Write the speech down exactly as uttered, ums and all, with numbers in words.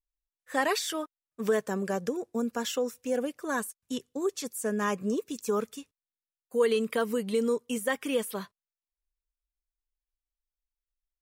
Хорошо, в этом году он пошел в первый класс и учится на одни пятерки. Коленька выглянул из-за кресла.